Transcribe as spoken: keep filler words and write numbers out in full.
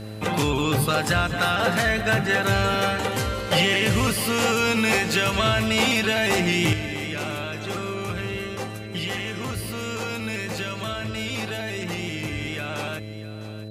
को सजाता है गजरा, ये हुस्न जवानी रही या जो है, ये हुस्न जवानी रही।